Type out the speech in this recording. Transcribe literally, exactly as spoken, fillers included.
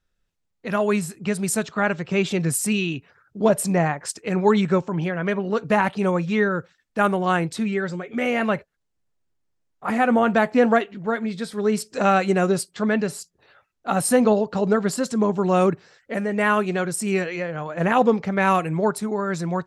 it always gives me such gratification to see what's next and where you go from here. And I'm able to look back, you know, a year down the line, two years. I'm like, man, like I had him on back then, right, right when he just released, uh, you know, this tremendous uh, single called Nervous System Overload. And then now, you know, to see, a, you know, an album come out and more tours and more